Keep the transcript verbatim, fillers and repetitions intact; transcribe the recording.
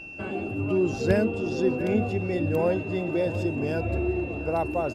duzentos e vinte milhões de investimento para fazer.